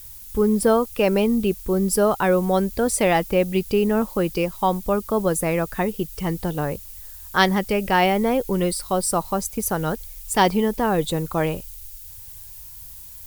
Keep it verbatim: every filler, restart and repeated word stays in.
পুঞ্জ, Cayman দ্বীপপুঞ্জ আৰু মণ্টচেৰাটে ব্ৰিটেইনৰ সৈতে সম্পৰ্ক বজাই ৰখাৰ সিদ্ধান্ত লয়, আনহাতে গায়ানাই ঊনৈছ শ ছষষ্ঠি চনত স্বাধীনতা অৰ্জন কৰে।